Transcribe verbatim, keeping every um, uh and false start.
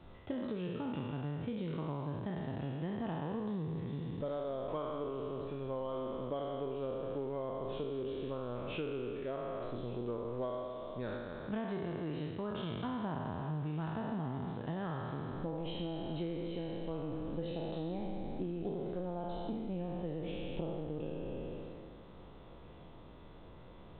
terus sejujurnya kalau dan tarah tarah quando se trova barco dove settimana scelta secondo qua radzie pracuje społecznie a wymata powinniśmy dzielić się swoim doświadczeniem i udoskonalać istniejące procedury.